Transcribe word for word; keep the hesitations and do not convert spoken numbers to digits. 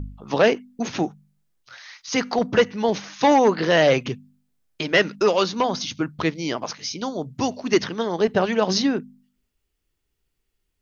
Vrai ou faux? C'est complètement faux, Greg. Et même heureusement, si je peux le prévenir, parce que sinon, beaucoup d'êtres humains auraient perdu leurs yeux.